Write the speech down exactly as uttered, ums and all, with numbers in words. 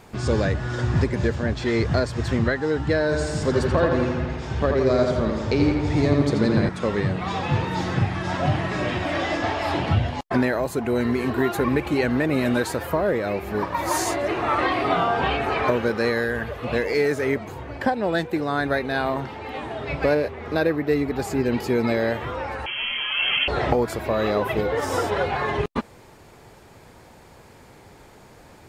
So like they could differentiate us between regular guests for this party. The party lasts from eight p m to midnight, twelve a m And they're also doing meet and greets with Mickey and Minnie in their safari outfits. Over there, there is a kind of lengthy line right now, but not every day you get to see them too in their old safari outfits.